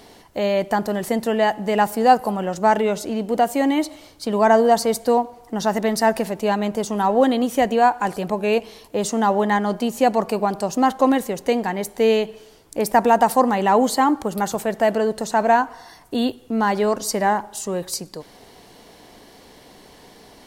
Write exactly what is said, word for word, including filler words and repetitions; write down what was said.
eh, tanto en el centro de la ciudad como en los barrios y diputaciones. Sin lugar a dudas, esto nos hace pensar que efectivamente es una buena iniciativa, al tiempo que es una buena noticia, porque cuantos más comercios tengan este, esta plataforma y la usan, pues más oferta de productos habrá y mayor será su éxito.